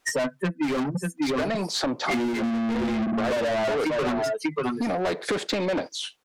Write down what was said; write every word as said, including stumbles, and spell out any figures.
Exacto, digamos, digamos, spending some time, eh, right, para, para, sí, para, you know, like fifteen minutes.